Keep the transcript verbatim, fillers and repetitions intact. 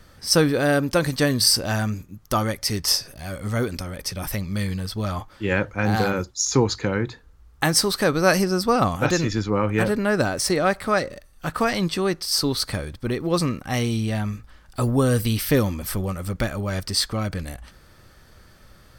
So um, Duncan Jones um, directed, uh, wrote and directed, I think, Moon as well. Yeah, and um, uh, Source Code. And Source Code, was that his as well? That's I didn't, his as well. Yeah, I didn't know that. See, I quite, I quite enjoyed Source Code, but it wasn't a um, a worthy film, for want of a better way of describing it.